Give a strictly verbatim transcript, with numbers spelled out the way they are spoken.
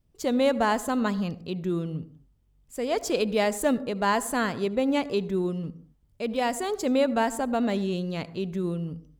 kyeme baasa mahen eduonu. Sɛ yɛkyɛ aduasam ebaasa a yɛbɛnya eduonu. Aduasa nkyeme baasa ba ma yɛnya eduonu.